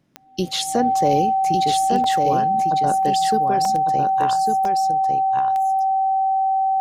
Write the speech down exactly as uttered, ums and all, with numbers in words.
Each sensei teaches each one about their super sensei past.